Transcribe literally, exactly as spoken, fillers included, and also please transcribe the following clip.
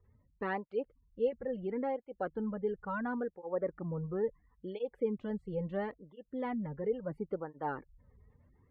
பான்டிக் April இரண்டாயிரத்தி பத்தொன்பதில் காணாமல் போவதற்கு முன்பு லேக்ஸ் என்ட்ரன்ஸ் என்ற கிப்லாண்ட் நகரில் வசித்து வந்தார்.